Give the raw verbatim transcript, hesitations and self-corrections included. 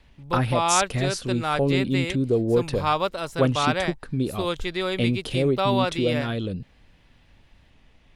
I had scarcely fallen into the water when she took me up and carried me to an island.